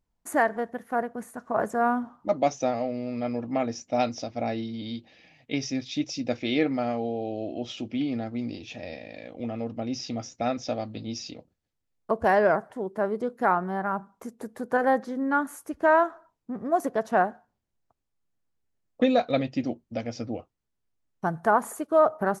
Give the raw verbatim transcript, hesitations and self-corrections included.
Serve per fare questa cosa? Ma basta una normale stanza, farai esercizi da ferma o o supina, quindi cioè una normalissima stanza va benissimo. Ok, allora tuta, videocamera, t- t- tutta la ginnastica. M- musica c'è? Quella la metti tu da casa tua. Fantastico, però